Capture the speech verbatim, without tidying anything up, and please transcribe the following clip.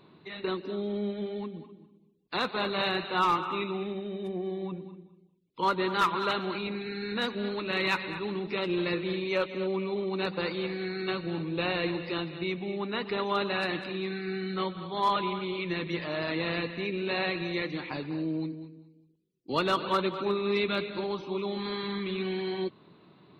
يتقون أفلا تعقلون قد نعلم إنه ليحزنك الذي يقولون فإنهم لا يكذبونك ولكن الظالمين بآيات الله يجحدون ولقد كذبت رسل من